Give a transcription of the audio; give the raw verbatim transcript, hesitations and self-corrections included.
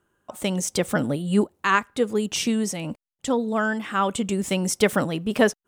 things differently. You actively choosing to learn how to do things differently, because